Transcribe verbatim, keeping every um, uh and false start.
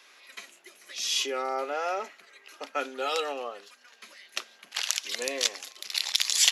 Shauna. Another one. Man.